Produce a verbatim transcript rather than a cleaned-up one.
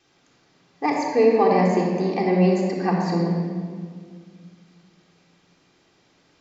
Let's pray for their safety and the rains to come soon.